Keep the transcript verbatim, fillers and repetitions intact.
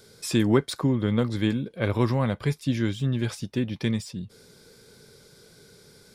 C'est Webb School de Knoxville, elle rejoint la prestigieuse Université du Tennessee.